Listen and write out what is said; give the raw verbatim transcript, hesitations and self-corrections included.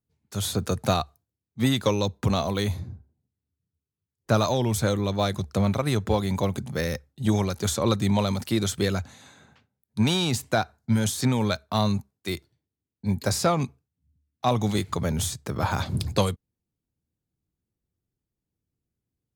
tuossa tota, viikonloppuna oli täällä Oulun seudulla vaikuttavan Radio Puokin kolmekymmentä vuotisjuhlat, jossa oltiin molemmat. Kiitos vielä niistä myös sinulle, Antti. Tässä on alkuviikko mennyt sitten vähän toi